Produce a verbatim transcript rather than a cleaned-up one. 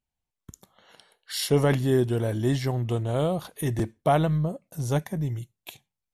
Chevalier de la Légion d'honneur et des Palmes académiques.